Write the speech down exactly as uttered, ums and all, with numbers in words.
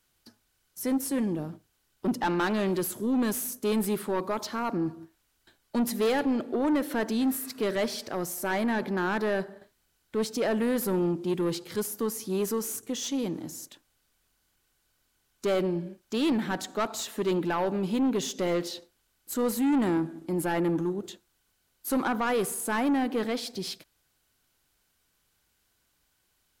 sind Sünder und ermangeln des Ruhmes, den sie vor Gott haben, und werden ohne Verdienst gerecht aus seiner Gnade durch die Erlösung, die durch Christus Jesus geschehen ist. Denn den hat Gott für den Glauben hingestellt, zur Sühne in seinem Blut, zum Erweis seiner Gerechtigkeit.